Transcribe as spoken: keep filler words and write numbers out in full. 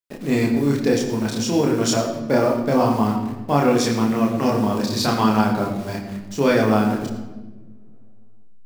niin yhteiskunnasta suurin osa pelaamaan mahdollisimman normaalisti samaan aikaan, kun me suojellaan